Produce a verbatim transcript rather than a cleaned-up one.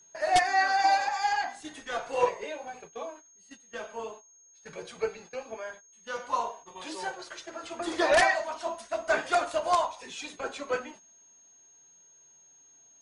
Si tu viens pas. Hé, Romain, calme-toi. Si tu viens pas. Je t'ai battu au badminton, Romain. Tu viens pas. Tu sais parce que je t'ai battu au badminton. Tu viens pas dans ma chambre, tu fermes ta gueule, ça va. Je t'ai juste battu au badminton.